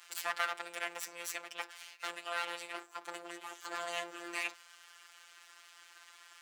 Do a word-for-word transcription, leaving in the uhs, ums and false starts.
ഡിസ്ട്രാക്റ്റാണ്. അപ്പോൾ നിങ്ങൾക്ക് രണ്ട് സിംഗ് യൂസ് ചെയ്യാൻ പറ്റില്ല. അത് നിങ്ങൾ ആലോചിക്കണം. അപ്പോൾ നിങ്ങൾ അതാണ് ഞാൻ